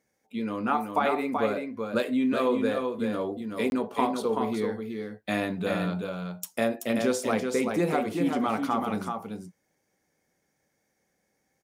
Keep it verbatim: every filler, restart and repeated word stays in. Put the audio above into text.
you know, not, you know, fighting, not fighting, but, but letting you know letting that, you know, that, you know, you know, ain't no punks, ain't no punks over, over here. here. And, and, uh, and, and, and just and like, just they like, did have a huge amount of confidence. confidence